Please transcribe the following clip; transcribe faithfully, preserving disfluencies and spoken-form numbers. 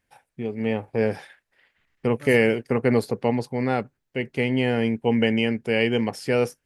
Dios mío, eh, creo Entonces, que creo que nos topamos con una pequeña inconveniente. Hay demasiadas